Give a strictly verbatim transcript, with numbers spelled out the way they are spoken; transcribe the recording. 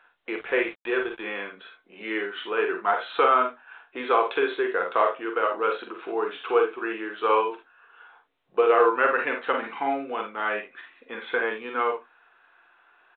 it paid dividends years later. My son, he's autistic. I talked to you about Rusty before. He's twenty-three years old. But I remember him coming home one night and saying, you know,